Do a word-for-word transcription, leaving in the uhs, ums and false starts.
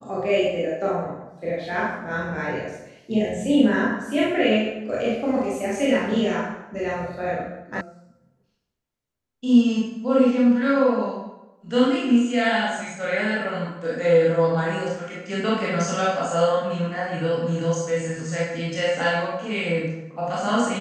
Ok, te lo tomo, pero ya van varios. Y encima, siempre es como que se hace la amiga de la mujer. Y, por ejemplo, ¿dónde inicia su historia de, rom- de robamaridos? Porque entiendo que no solo ha pasado ni una ni, do- ni dos veces, o sea, que ya es algo que ha pasado